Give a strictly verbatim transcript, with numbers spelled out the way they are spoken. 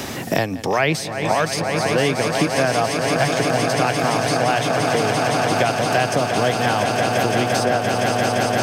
And Bryce Hartz, there you go, keep that up. extra points dot com slash arcade. You got that, that's up right now for week seven.